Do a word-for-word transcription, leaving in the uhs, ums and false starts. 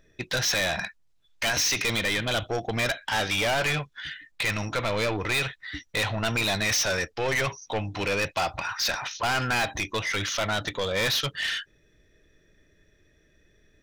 O sea, casi que mira, yo me la puedo comer a diario, que nunca me voy a aburrir. Es una milanesa de pollo con puré de papa. O sea, fanático, soy fanático de eso.